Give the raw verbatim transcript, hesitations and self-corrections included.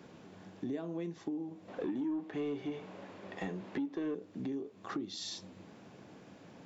Liang Wenfu, Liu Peihe, and Peter Gilchrist.